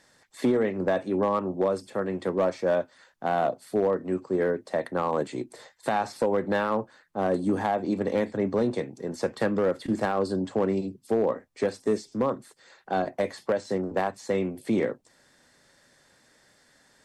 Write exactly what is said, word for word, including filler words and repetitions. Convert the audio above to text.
fearing that Iran was turning to Russia uh, for nuclear technology. Fast forward now, uh, you have even Anthony Blinken in September of two thousand twenty-four, just this month, uh, expressing that same fear.